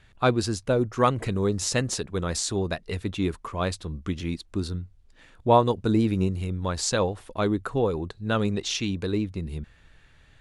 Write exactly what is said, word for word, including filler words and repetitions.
I was as though drunken or insensate when I saw that effigy of Christ on Brigitte's bosom. While not believing in him myself, I recoiled, knowing that she believed in him.